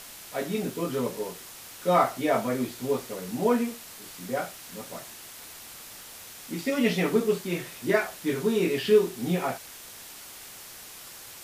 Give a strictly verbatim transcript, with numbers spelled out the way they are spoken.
один и тот же вопрос. Как я борюсь с восковой молью у себя на пальце? И в сегодняшнем выпуске я впервые решил не от